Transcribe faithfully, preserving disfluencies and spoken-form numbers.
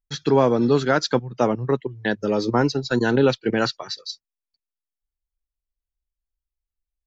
es trobaven dos gats que portaven un ratolinet de les mans ensenyant-li les primeres passes.